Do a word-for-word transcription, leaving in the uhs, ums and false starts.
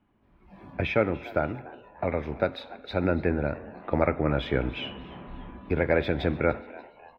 Això no obstant, els resultats s'han d'entendre com a recomanacions i requereixen sempre